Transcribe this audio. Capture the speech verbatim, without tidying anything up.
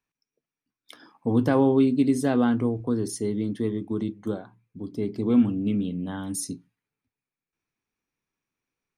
Obutabo obuyigiriza abantu okukozesa ebintu ebiguliddwa buteekebwe mu nnimi ennansi.